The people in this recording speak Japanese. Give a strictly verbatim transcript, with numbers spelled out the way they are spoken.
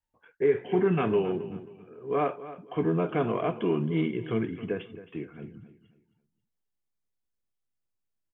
え、コロナのは、コロナ禍の後にそれ行き出したっていう感じ？